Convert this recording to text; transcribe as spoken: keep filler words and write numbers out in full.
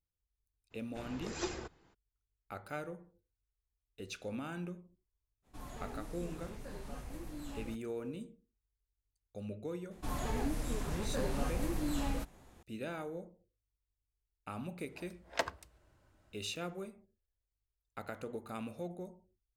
emondi, akaro, ekikomando, akahunga, ebiyoni, omugoyo, sombe, pirawo, amukeke, eshabwe, akatogo ka muhogo.